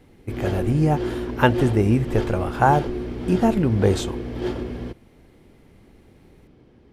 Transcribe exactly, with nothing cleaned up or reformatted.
cada día antes de irte a trabajar y darle un beso.